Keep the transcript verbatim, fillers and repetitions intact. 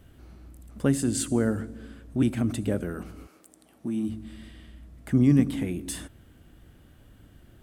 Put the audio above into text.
Places where we come together, we communicate,